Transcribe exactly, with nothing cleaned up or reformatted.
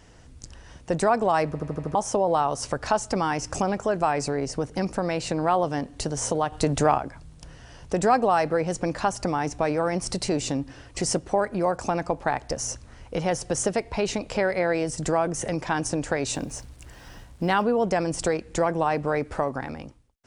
The drug library also allows for customized clinical advisories with information relevant to the selected drug. The drug library has been customized by your institution to support your clinical practice. It has specific patient care areas, drugs, and concentrations. Now we will demonstrate drug library programming.